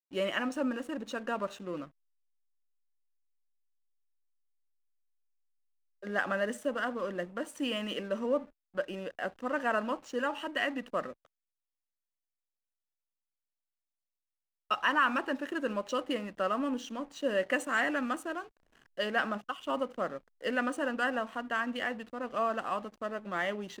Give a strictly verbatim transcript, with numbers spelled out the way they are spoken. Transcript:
يعني انا مثلا من الناس اللي بتشجع برشلونة. لا، ما انا لسه بقى بقول لك، بس يعني اللي هو ب... يعني اتفرج على الماتش لو حد قاعد بيتفرج. آه، انا عامه فكره الماتشات يعني طالما مش ماتش كاس عالم مثلا، آه، لا ما افتحش اقعد اتفرج، الا مثلا بقى لو حد عندي قاعد بيتفرج اه لا اقعد اتفرج معاه ويش